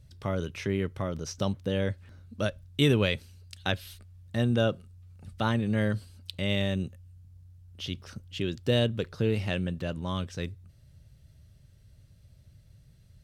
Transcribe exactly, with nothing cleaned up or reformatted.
part of the tree or part of the stump there. But either way, I f- end up finding her, and she she was dead, but clearly hadn't been dead long, because I